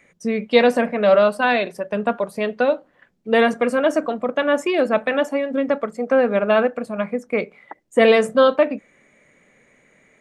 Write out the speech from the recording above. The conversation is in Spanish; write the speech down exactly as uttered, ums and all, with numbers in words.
Si quiero ser generosa, el setenta por ciento de las personas se comportan así, o sea, apenas hay un treinta por ciento de verdad de personajes que se les nota que